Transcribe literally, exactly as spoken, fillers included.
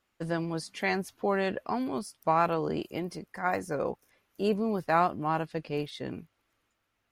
them was transported almost bodily into Kaizo even without modification.